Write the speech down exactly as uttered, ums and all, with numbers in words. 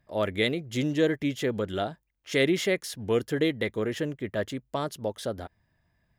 Organic ginger टीचे बदला CherishX birthday decoration किटाचीं पांच बॉक्सां धाड.